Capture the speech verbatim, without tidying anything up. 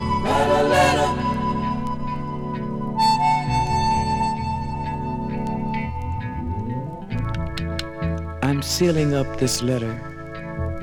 Write a letter. I'm sealing up this letter